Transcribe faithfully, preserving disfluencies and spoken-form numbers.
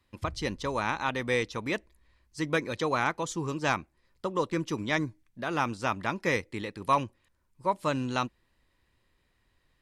Phát triển châu Á A D B cho biết, dịch bệnh ở châu Á có xu hướng giảm, tốc độ tiêm chủng nhanh đã làm giảm đáng kể tỷ lệ tử vong, góp phần làm